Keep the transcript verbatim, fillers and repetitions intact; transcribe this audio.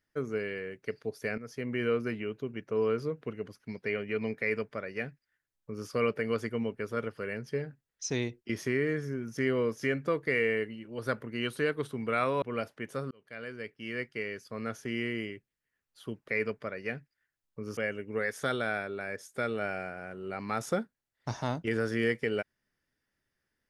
de que postean así en videos de YouTube y todo eso, porque pues como te digo, yo nunca he ido para allá, entonces solo tengo así como que esa referencia. Sí, Y sí, sí, sí, o siento que, y- o sea, porque yo estoy acostumbrado por las pizzas locales de aquí, de que son así, su que he ido para allá. Entonces, súper gruesa la, la, esta, la, la masa, ajá. y es así de que la